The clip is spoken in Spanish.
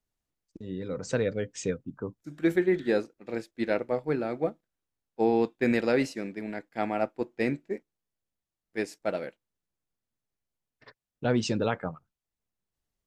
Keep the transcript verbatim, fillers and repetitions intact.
Sí, el oro estaría re exótico. ¿Tú preferirías respirar bajo el agua o tener la visión de una cámara potente, pues para ver? La visión de la cámara.